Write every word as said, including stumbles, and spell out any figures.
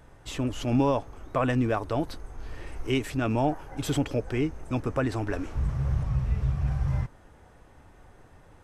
Ils sont morts par la nuit ardente et finalement ils se sont trompés et on ne peut pas les en blâmer.